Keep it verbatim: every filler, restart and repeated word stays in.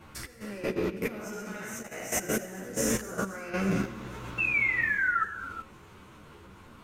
because of my sex and this is